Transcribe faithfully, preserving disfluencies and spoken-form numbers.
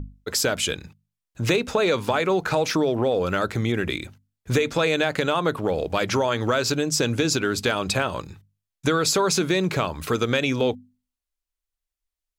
Exception. They play a vital cultural role in our community. They play an economic role by drawing residents and visitors downtown. They're a source of income for the many local